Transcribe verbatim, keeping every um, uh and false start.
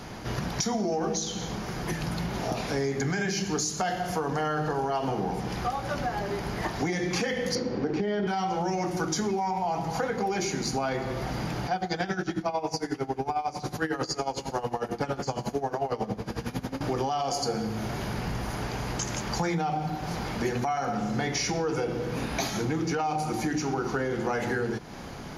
two wars, uh, a diminished respect for America around the world. Talk about it. We had kicked the can down the road for too long on critical issues like having an energy policy that would allow us to free ourselves from our dependence on foreign oil and would allow us to clean up the environment, make sure that the new jobs of the future were created right here in the